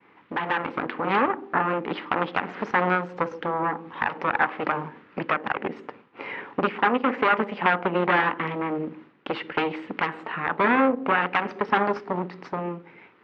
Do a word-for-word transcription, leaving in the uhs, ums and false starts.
Mein Name ist Antonia und ich freue mich ganz besonders, dass du heute auch wieder mit dabei bist. Und ich freue mich auch sehr, dass ich heute wieder einen Gesprächsgast habe, der ganz besonders gut zum